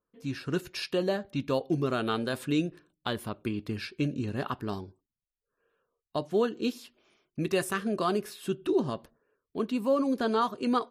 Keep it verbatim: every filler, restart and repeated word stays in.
die Schriftsteller, die da umeinander fliegen, alphabetisch in ihre Ablagen. Obwohl ich mit der Sachen gar nichts zu tun hab und die Wohnung danach immer